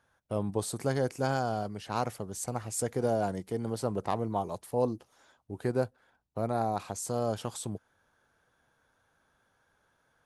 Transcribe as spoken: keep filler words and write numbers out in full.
أم بصت لها قالت لها مش عارفة، بس أنا حاساه كده يعني كأني مثلا بتعامل مع الأطفال وكده، فأنا حاساه شخص